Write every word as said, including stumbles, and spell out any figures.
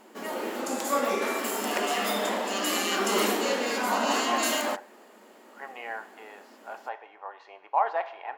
Grimnir is a site that you've already seen. The bar is actually empty.